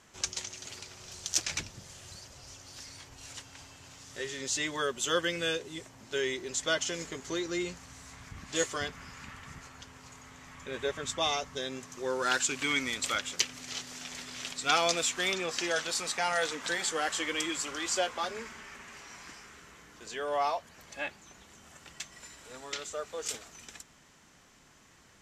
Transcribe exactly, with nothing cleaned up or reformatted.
As you can see, we're observing the, the inspection completely different, in a different spot than where we're actually doing the inspection. So now on the screen you'll see our distance counter has increased. We're actually going to use the reset button to zero out. Okay. And then we're going to start pushing it.